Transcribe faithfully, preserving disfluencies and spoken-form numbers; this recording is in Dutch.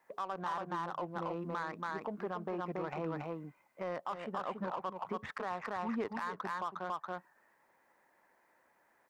alle naden ook mee, maar, maar je komt er dan beter doorheen. doorheen. Uh, als je dan als ook je nog wat, wat tips krijgt, krijgt hoe je het aan kunt pakken. pakken.